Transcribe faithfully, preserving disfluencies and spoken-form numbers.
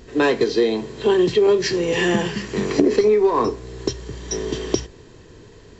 Magazine. What kind of drugs do you have? Anything you want.